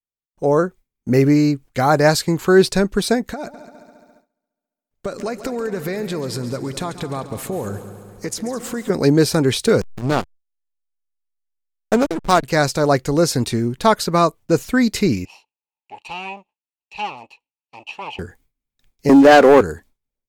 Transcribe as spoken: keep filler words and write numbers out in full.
Or maybe God asking for his ten percent cut. But like the word evangelism that we talked about before, it's more frequently misunderstood than not. Another podcast I like to listen to talks about the three T's: your time, talent, and treasure. In that order.